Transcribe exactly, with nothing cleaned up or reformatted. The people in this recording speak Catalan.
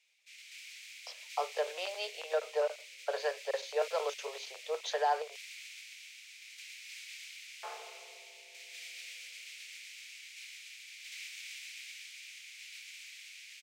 El termini i lloc de presentació de la sol·licitud serà limitat.